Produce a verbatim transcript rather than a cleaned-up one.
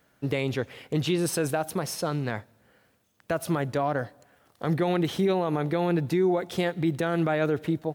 in danger. And Jesus says, that's my son there. That's my daughter. I'm going to heal them. I'm going to do what can't be done by other people.